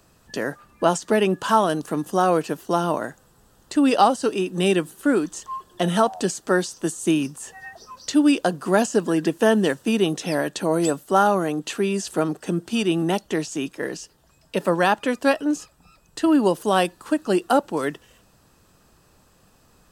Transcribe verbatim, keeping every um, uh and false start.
while spreading pollen from flower to flower. Tui also eat native fruits and help disperse the seeds. Tui aggressively defend their feeding territory of flowering trees from competing nectar seekers. If a raptor threatens, Tui will fly quickly upward